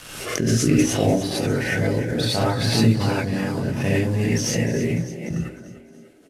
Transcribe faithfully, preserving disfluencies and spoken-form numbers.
This leads all sort of aristocracy, blackmail, and family insanity.